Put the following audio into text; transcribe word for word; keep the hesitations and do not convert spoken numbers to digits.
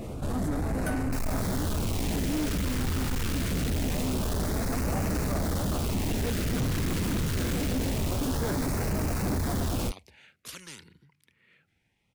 ข้อหนึ่ง